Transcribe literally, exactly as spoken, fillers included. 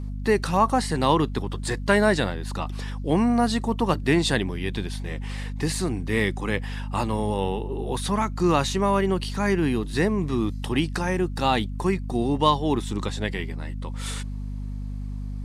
って乾かして治るってこと絶対ないじゃないですか。同じことが電車にも言えてですね。ですんでこれあのおそらく足回りの機械類を全部取り替えるか一個一個オーバーホールするかしなきゃいけないと。